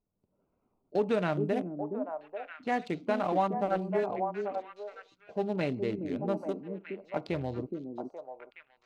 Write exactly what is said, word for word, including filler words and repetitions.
O dönemde, o dönemde gerçekten avantajlı konum elde ediyor. Nasıl? Hakem olur.